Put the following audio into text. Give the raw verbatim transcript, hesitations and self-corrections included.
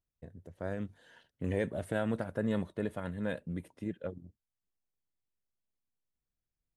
يعني انت فاهم ان هيبقى فيها متعة تانية مختلفة عن هنا بكتير قوي.